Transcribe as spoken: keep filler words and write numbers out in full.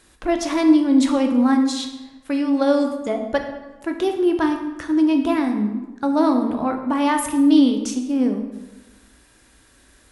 Pretend you enjoyed lunch, for you loathed it, but forgive me by coming again, alone, or by asking me to you.